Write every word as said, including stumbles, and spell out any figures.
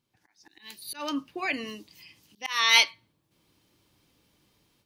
And it's so important that